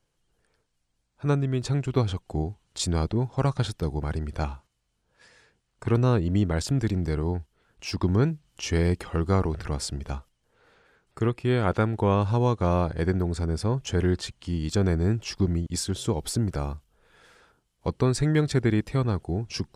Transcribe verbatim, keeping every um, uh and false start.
하나님이 창조도 하셨고 진화도 허락하셨다고 말입니다. 그러나 이미 말씀드린 대로 죽음은 죄의 결과로 들어왔습니다. 그렇기에 아담과 하와가 에덴 동산에서 죄를 짓기 이전에는 죽음이 있을 수 없습니다. 어떤 생명체들이 태어나고 죽고